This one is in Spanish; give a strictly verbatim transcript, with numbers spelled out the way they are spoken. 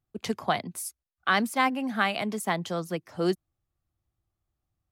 to Quince. I'm snagging high-end essentials like cozy